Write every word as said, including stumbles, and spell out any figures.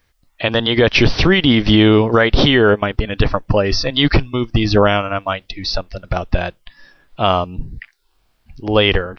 And then you got your three D view right here. It might be in a different place. And you can move these around, and I might do something about that um, later.